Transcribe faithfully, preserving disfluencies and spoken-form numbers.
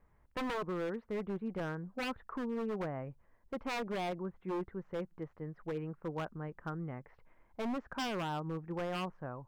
The laborers, their duty done, walked coolly away. The tag rag withdrew to a safe distance, waiting for what might come next, and Miss Carlyle moved away also.